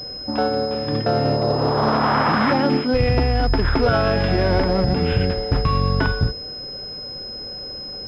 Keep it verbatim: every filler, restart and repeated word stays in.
Если ты хочешь